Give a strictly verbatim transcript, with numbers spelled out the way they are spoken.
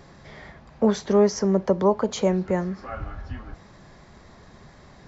устройство мотоблока champion